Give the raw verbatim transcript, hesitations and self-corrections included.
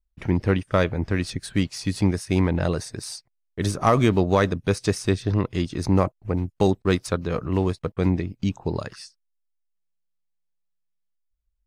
between thirty-five and thirty-six weeks using the same analysis. It is arguable why the best gestational age is not when both rates are the lowest, but when they equalize.